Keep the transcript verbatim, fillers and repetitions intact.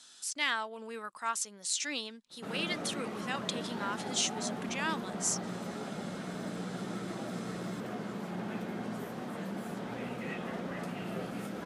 Now, when we were crossing the stream, he waded through without taking off his shoes and pajamas.